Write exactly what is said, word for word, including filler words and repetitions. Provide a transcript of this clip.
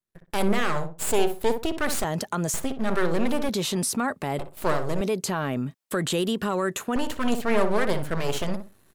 And now, save fifty percent on the Sleep Number Limited Edition Smart Bed for a limited time. For J D Power twenty twenty-three award information,